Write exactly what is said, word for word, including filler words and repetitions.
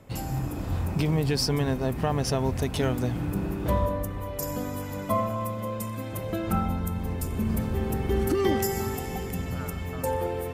Give me just a minute. I promise I will take care of them.